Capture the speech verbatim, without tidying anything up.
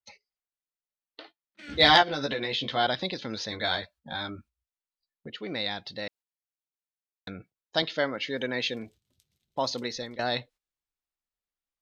Yeah, I have another donation to add. I think it's from the same guy, um, which we may add today. And thank you very much for your donation. Possibly same guy.